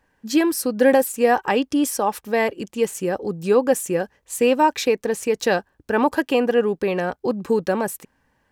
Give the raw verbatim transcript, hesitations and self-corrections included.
राज्यं सुदृढस्य ऐ.टी.साफ्टवेयर् इत्यस्य उद्योगस्य, सेवाक्षेत्रस्य च प्रमुखकेन्द्ररूपेण उद्भूतम् अस्ति।